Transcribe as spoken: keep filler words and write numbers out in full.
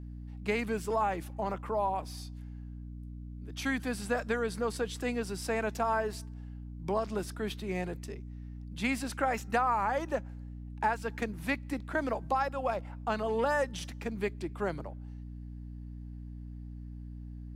gave his life on a cross. The truth is, is that there is no such thing as a sanitized, bloodless Christianity. Jesus Christ died as a convicted criminal. By the way, an alleged convicted criminal.